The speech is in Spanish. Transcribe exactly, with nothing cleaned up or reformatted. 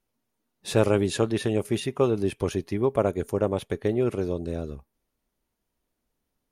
Se revisó el diseño físico del dispositivo para que fuera más pequeño y redondeado.